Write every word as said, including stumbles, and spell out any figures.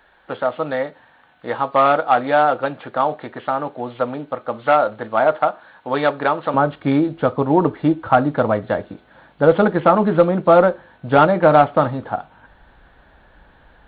प्रशासन ने यहाँ पर आलियागंज गांव के किसानों को जमीन पर कब्जा दिलवाया था, वहीं अब ग्राम समाज की चक रोड भी खाली करवाई जाएगी। दरअसल किसानों की जमीन पर जाने का रास्ता नहीं था।